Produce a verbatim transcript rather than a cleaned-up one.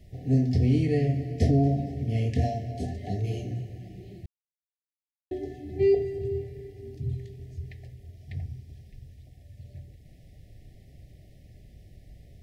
Nuntuire tu mieta. Amin.